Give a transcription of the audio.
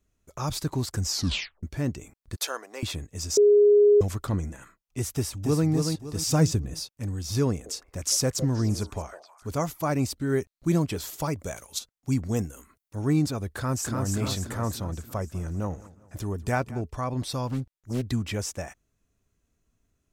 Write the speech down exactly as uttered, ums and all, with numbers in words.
Obstacles consume impending. Determination is a overcoming them. It's this willingness, this willing, decisiveness, and resilience that sets Marines apart. With our fighting spirit, we don't just fight battles, we win them. Marines are the constant our nation counts on to fight the unknown. And through adaptable problem solving, we do just that.